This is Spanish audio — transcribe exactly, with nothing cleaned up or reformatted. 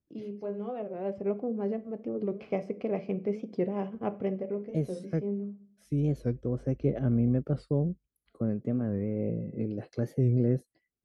Y pues no, ¿verdad? Hacerlo como más llamativo es lo que hace que la gente sí quiera aprender lo que estás Exacto, diciendo. sí, exacto. O sea que a mí me pasó con el tema de eh, las clases de inglés.